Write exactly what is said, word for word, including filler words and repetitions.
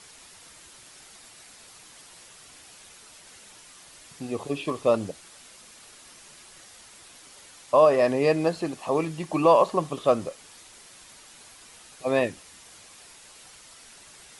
يخشوا الخندق. اه يعني هي الناس اللي اتحولت دي كلها اصلا في الخندق. تمام.